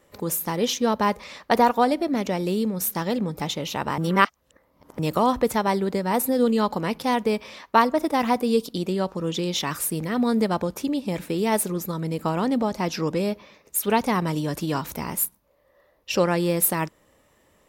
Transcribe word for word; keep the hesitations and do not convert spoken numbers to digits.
گسترش یابد و در قالب مجله‌ای مستقل منتشر شود. نیمه نگاه به تولد وزن دنیا کمک کرده و البته در حد یک ایده یا پروژه شخصی نمانده و با تیمی حرفه‌ای از روزنامه‌نگاران با تجربه صورت عملیاتی یافته است. شورای سر